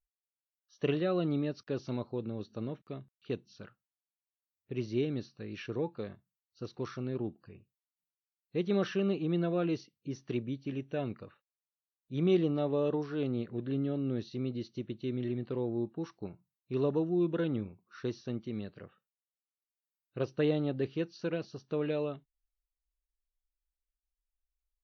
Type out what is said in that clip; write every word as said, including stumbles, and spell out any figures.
стреляла немецкая самоходная установка «Хетцер», приземистая и широкая, со скошенной рубкой. Эти машины именовались «истребители танков», имели на вооружении удлиненную семидесятипятимиллиметровую пушку и лобовую броню шесть сантиметров. Расстояние до «Хетцера» составляло